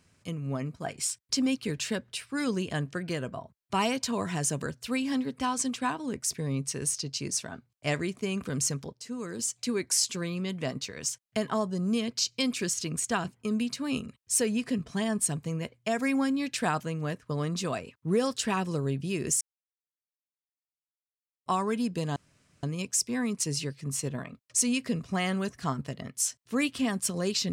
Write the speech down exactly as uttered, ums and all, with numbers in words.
in one place to make your trip truly unforgettable. Viator has over three hundred thousand travel experiences to choose from. Everything from simple tours to extreme adventures and all the niche, interesting stuff in between. So you can plan something that everyone you're traveling with will enjoy. Real traveler reviews already been on the experiences you're considering, so you can plan with confidence. Free cancellation